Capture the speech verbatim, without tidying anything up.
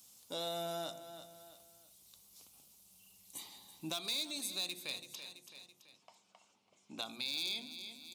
Uh, the main is very fast. The main